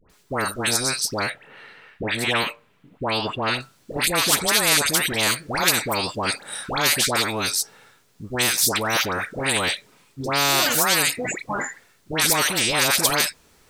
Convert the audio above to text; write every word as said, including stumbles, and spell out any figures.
Wait, what is this? What? If you don't follow the plan? It's like a put on the Patreon. I didn't follow the plan. I actually thought it was Vince the rapper. Anyway. Uh, well, where's my thing? Yeah, that's what I...